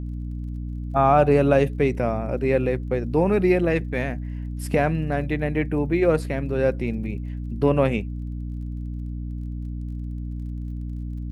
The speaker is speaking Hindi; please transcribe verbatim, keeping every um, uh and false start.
हाँ रियल लाइफ पे ही था, रियल लाइफ पे, दोनों रियल लाइफ पे हैं। स्कैम नाइनटीन नाइनटी टू भी और स्कैम दो हज़ार तीन भी, दोनों ही।